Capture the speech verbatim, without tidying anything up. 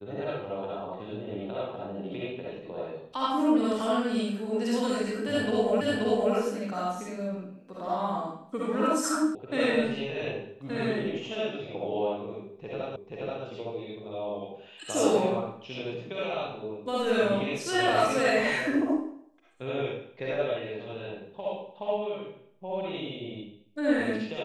회사를 들어가면 교수님 인턴 받는 리베이트가 있을 거예요. 아, 그럼요. 당연히 있고. 근데 저는 이제 그때는 너무 어렸, 너무 어렸으니까 지금보다 그걸 몰랐어. 그때 네. 당시에는 교수님 네. 추천해 주신 거, 뭐, 대단한, 대단한 직업이구나. 뭐, 나한테 그쵸. 막 주는 특별한 뭐, 맞아요. 리베이트나 수혜다, 수혜. 혜택. 그, 게다가 이제 저는 터, 터울, 터울이 그 네. 직장